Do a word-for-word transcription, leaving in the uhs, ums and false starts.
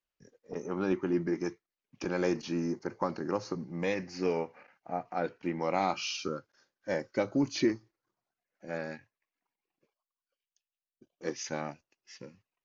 è uno di quei libri che te ne leggi per quanto è grosso, mezzo a- al primo rush. Eh, Cacucci, eh, esatto, sì.